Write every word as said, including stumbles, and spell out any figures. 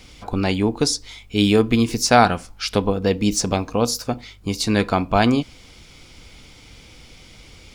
на ЮКОС и ее бенефициаров, чтобы добиться банкротства нефтяной компании